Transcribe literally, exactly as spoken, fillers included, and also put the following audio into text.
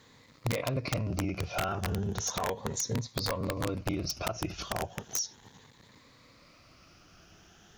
Wir alle kennen die Gefahren des Rauchens, insbesondere die des Passivrauchens.